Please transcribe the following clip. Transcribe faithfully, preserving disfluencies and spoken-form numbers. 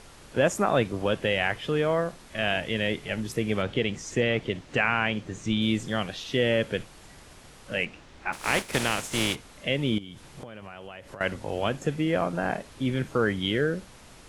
that's not like what they actually are. Uh, you know, I'm just thinking about getting sick and dying, disease, and you're on a ship, and like I could not see any point in my life where I'd want to be on that, even for a year.